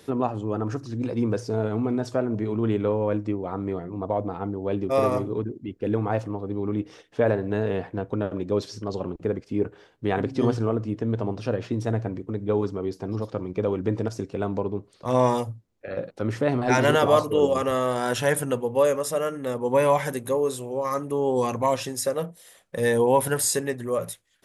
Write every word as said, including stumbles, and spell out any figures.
انا ملاحظه، انا ما شفتش الجيل القديم، بس هم الناس فعلا بيقولوا لي، اللي هو والدي وعمي، وما بقعد مع عمي ووالدي وكده اه. بيقولوا- بيتكلموا معايا في النقطه دي، بيقولوا لي فعلا ان احنا كنا بنتجوز في سن اصغر من كده بكتير. يعني بكتير، مم. مثلا الولد يتم تمنتاشر عشرين سنه كان بيكون اتجوز، ما بيستنوش اكتر من كده، والبنت نفس الكلام برضو. اه. آه، فمش فاهم هل دي يعني ظروف انا العصر ولا برضو ايه. انا شايف ان بابايا مثلا، بابايا واحد اتجوز وهو عنده اربعة وعشرين سنة، آه، وهو في نفس السن دلوقتي.